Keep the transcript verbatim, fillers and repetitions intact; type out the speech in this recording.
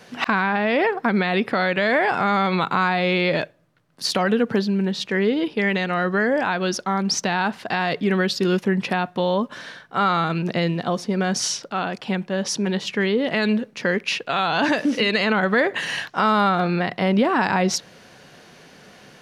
Hi, I'm Maddie Carter. Um, I started a prison ministry here in Ann Arbor. I was on staff at University Lutheran Chapel um, in L C M S uh, campus ministry and church uh, in Ann Arbor. Um, and yeah, I